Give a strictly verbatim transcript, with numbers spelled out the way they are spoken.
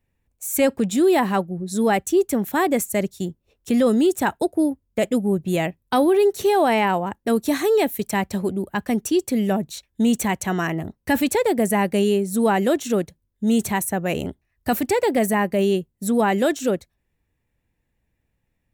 sai ku juya hagu zuwa titin Fadar Sarki, kilomita uku da ɗigo biyar. A wurin kewayawa, ɗauki hanyar fita ta hudu akan titin Lodge, mita tamanin. Ka fita daga zagaye zuwa Lodge Road, mita saba'in. Ka fita daga zagaye zuwa Lodge Road,